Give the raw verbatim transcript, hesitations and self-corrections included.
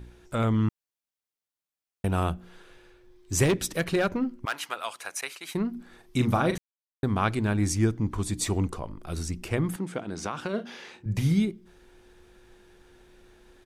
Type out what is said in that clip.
ähm, einer selbsterklärten, manchmal auch tatsächlichen, im weiteren marginalisierten Position kommen. Also sie kämpfen für eine Sache, die